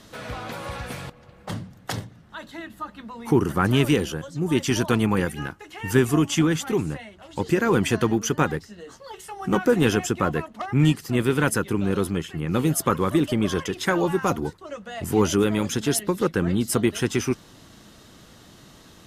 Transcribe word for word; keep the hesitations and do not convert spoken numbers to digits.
Kurwa, nie wierzę. Mówię ci, że to nie moja wina. Wywróciłeś trumnę. Opierałem się, to był przypadek. No pewnie, że przypadek. Nikt nie wywraca trumny rozmyślnie. No więc spadła, wielkie mi rzeczy. Ciało wypadło. Włożyłem ją przecież z powrotem. Nic sobie przecież już...